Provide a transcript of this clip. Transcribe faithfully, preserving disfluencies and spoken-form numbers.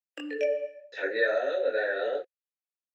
자기야, 나야.